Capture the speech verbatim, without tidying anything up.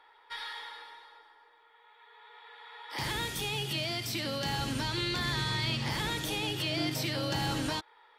I can't get you out my mind. I can't get you out my